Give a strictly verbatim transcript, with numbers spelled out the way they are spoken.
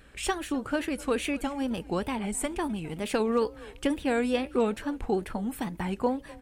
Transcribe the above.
上述课税措施将为美国带来三兆美元的收入。整体而言，若川普重返白宫，